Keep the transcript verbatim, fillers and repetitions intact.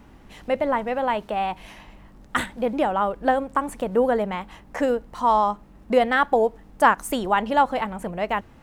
ไม่เป็นไรไม่เป็นไรแกอ่ะเดี๋ยวเดี๋ยวเราเริ่มตั้งสเกจดูกันเลยไหมคือพอเดือนหน้าปุ๊บจากสี่วันที่เราเคยอ่านหนังสือมาด้วยกัน